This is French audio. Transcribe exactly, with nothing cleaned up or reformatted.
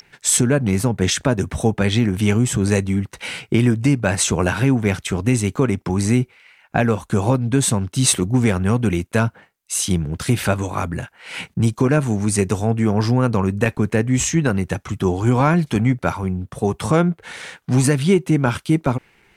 cela ne les empêche pas de propager le virus aux adultes et le débat sur la réouverture des écoles est posé alors que Ron DeSantis, le gouverneur de l'État, s'y est montré favorable. Nicolas, vous vous êtes rendu en juin dans le Dakota du Sud, un État plutôt rural tenu par une pro-Trump. Vous aviez été marqué par